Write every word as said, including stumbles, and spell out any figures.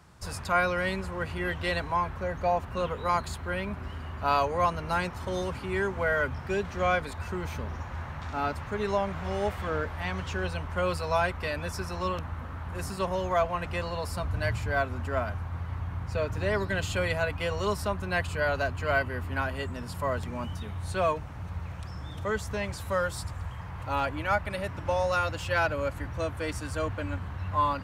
This is Tyler Ains. We're here again at Montclair Golf Club at Rock Spring. Uh, we're on the ninth hole here where a good drive is crucial. Uh, it's a pretty long hole for amateurs and pros alike, and this is a little this is a hole where I want to get a little something extra out of the drive. So today we're going to show you how to get a little something extra out of that driver if you're not hitting it as far as you want to. So first things first, uh, you're not going to hit the ball out of the shadow if your club face is open on